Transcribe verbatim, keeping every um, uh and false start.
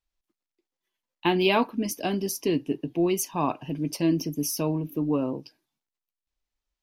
And the alchemist understood that the boy's heart had returned to the soul of the world.